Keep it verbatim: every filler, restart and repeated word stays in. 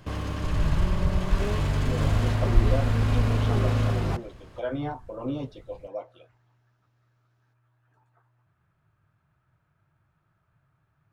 Son los alemanes de Ucrania, Polonia y Checoslovaquia.